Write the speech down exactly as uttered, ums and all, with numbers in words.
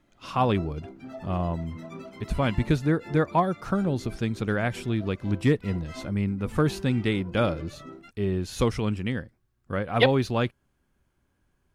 Hollywood, um, it's fine because there there are kernels of things that are actually like legit in this. I mean, the first thing Dade does is social engineering, right? I've yep. always liked